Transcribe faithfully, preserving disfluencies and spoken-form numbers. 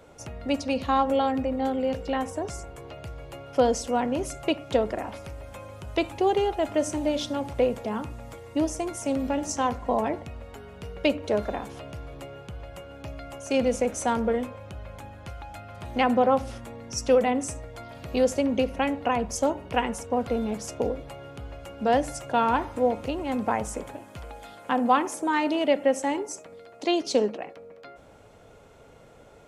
which we have learned in earlier classes. First one is pictograph. Pictorial representation of data using symbols are called pictograph. See this example. Number of students using different types of transport in a school. Bus, car, walking and bicycle. And one smiley represents three children.